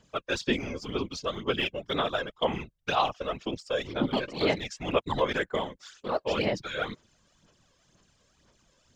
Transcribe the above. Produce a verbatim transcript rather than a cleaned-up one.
Und deswegen sind wir so ein bisschen am Überlegen, ob er alleine kommen darf, in Anführungszeichen. Dann wird er jetzt okay. in den nächsten Monaten nochmal wiederkommen. Okay. Und ähm,